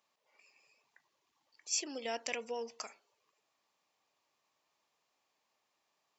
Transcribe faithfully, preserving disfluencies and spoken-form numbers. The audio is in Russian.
симулятор волка